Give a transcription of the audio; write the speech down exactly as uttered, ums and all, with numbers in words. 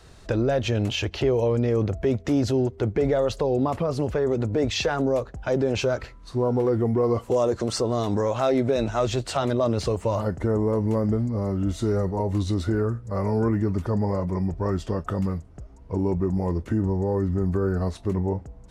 The legend, Shaquille O'Neal, the big Diesel, the big Aristotle, my personal favorite, the big Shamrock. How you doing, Shaq? Assalamu alaikum, brother. Wa alaikum salam, bro. How you been? How's your time in London so far? I can't love London. Uh, you say I have offices here. I don't really get to come a lot, but I'm gonna probably start coming a little bit more. The people have always been very hospitable.